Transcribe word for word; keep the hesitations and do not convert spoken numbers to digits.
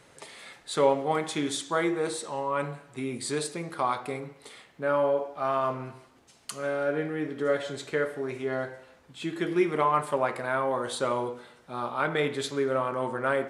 So I'm going to spray this on the existing caulking. Now, um, I didn't read the directions carefully here, but you could leave it on for like an hour or so. Uh, I may just leave it on overnight